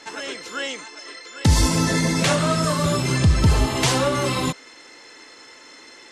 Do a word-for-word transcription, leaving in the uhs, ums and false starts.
Dream, dream.